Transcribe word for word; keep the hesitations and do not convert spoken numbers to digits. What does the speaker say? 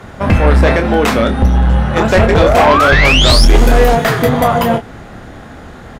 For second motion, in technical foul on ground.